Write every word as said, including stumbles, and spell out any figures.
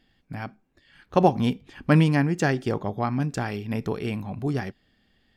นะครับเขาบอกงี้มันมีงานวิจัยเกี่ยวกับความมั่นใจในตัวเองของผู้ใหญ่